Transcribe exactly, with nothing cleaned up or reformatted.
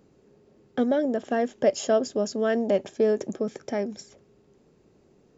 among the five pet shops was one that failed both times